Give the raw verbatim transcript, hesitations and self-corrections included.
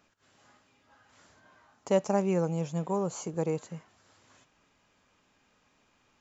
ты отравила нежный голос сигаретой